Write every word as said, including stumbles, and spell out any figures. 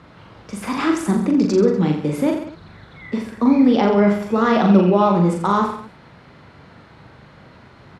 Does that have something to do with my visit? If only I were a fly on the wall in his off...